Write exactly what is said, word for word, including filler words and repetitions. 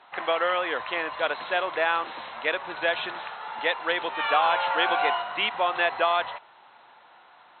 About earlier, Cannon's got to settle down, get a possession, get Rabel to dodge. Rabel gets deep on that dodge.